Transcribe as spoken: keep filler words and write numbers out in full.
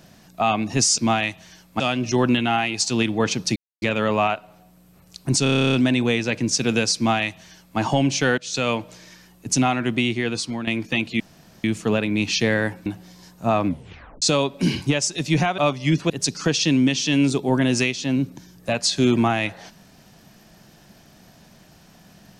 Um, his, my, my son Jordan and I used to lead worship together a lot. And so in many ways, I consider this my, my home church. So it's an honor to be here this morning. Thank you for letting me share. Um, so yes, if you have of Youth, it's a Christian missions organization. That's who my